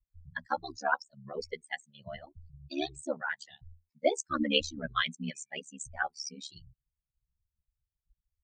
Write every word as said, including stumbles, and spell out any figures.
a couple drops of roasted sesame oil, and sriracha. This combination reminds me of spicy scallop sushi.